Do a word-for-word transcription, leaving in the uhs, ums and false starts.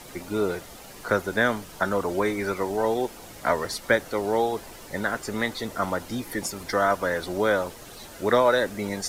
Be good. Because of them, I know the ways of the road. I respect the road. And not to mention, I'm a defensive driver as well. With all that being